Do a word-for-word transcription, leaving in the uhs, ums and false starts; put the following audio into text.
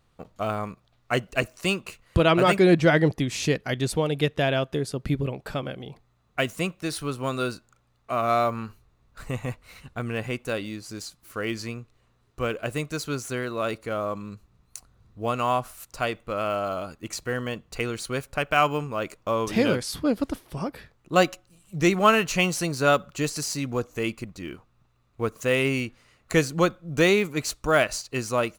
Um, I I think. But I'm I not going to drag him through shit. I just want to get that out there so people don't come at me. I think this was one of those. Um, I'm gonna hate that I use this phrasing, but I think this was their like um, one-off type uh, experiment Taylor Swift type album. Like oh Taylor you know, Swift, what the fuck? Like they wanted to change things up just to see what they could do, what they because what they've expressed is like